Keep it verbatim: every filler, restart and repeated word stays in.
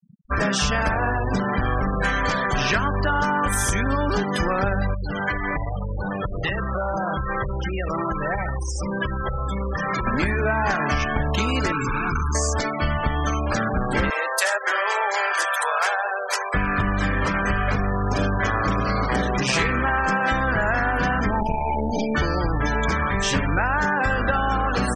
ta chair. J'entends sur le toit des pas qui renversent, nuages qui délancent, des tableaux de toile. J'ai mal à l'amour, j'ai mal dans les